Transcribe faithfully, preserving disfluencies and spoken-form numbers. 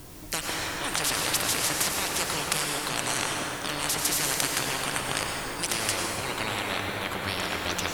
On se sellaista siis, että sä päät joko oltaan mukana, ollaan sit sisällä taikka ulkona vai mitä? Ulkonahan on niinku viian ja pati.